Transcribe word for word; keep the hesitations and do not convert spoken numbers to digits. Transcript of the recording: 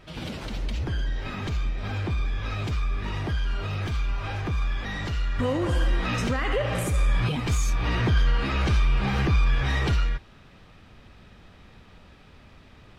Both dragons? Yes.